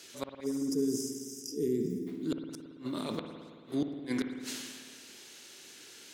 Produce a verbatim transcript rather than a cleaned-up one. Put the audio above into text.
Variante ist äh, aber gut.